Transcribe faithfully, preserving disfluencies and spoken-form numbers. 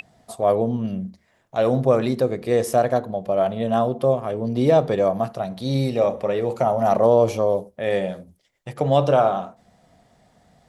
o algún, algún pueblito que quede cerca como para venir en auto algún día, pero más tranquilos, por ahí buscan algún arroyo. Eh, es como otra.